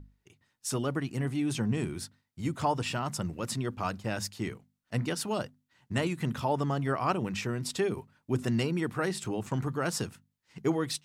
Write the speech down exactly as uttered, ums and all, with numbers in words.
Celebrity interviews or news, you call the shots on what's in your podcast queue. And guess what? Now you can call them on your auto insurance too with the Name Your Price tool from Progressive. It works